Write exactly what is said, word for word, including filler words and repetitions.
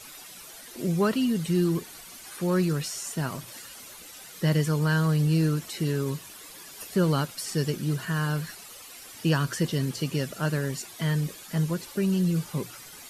what do you do for yourself that is allowing you to fill up so that you have the oxygen to give others, and, and what's bringing you hope?